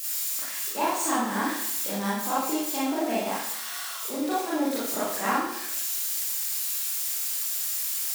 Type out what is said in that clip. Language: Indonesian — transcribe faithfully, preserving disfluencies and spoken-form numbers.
yang sama dengan topik yang berbeda. Untuk menutup program,